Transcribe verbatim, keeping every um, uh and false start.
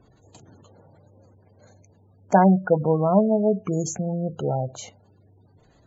Танька Буланова, песня «Не плачь».